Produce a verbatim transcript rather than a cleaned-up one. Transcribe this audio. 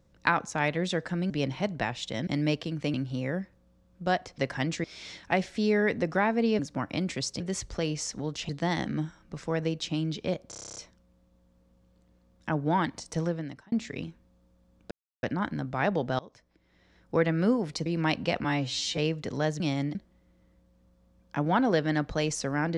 Outsiders are coming being head bashed in and making things here. But the country, I fear the gravity is more interesting. This place will change them before they change it. I want to live in the country, but not in the Bible Belt, where to move to be might get my shaved lesbian. I want to live in a place surrounded